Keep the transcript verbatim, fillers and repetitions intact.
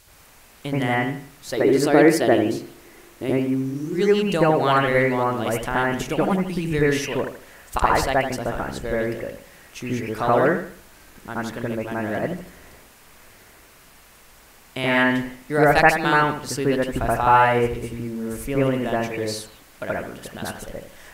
and then set your desired settings. Now you really don't want a very long lifetime, but you don't want it to be very short. Five seconds I find is very good. Choose your color. I'm just going to make mine red. And your F X amount, just leave it at two fifty-five. If you were feeling adventurous, whatever, just mess with it.